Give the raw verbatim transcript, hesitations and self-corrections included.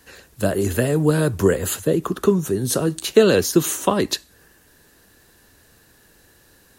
that if they were brave, they could convince Achilles to fight.